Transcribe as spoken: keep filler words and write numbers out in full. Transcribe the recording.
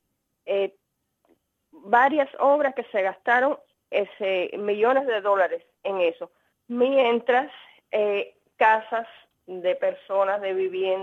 eh, varias obras que se gastaron ese, millones de dólares en eso, mientras eh, casas de personas, de viviendas,